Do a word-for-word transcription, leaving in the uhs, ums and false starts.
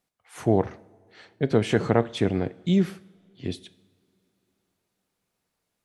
for. Это вообще характерно. If есть